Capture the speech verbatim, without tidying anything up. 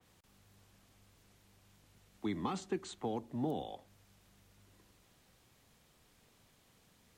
We must export more.